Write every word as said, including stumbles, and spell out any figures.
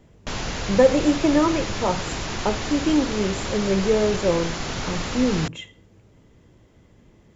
But the economic costs of keeping Greece in the Eurozone are huge.